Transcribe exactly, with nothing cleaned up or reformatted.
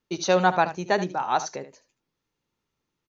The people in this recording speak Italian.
C'è una partita di basket.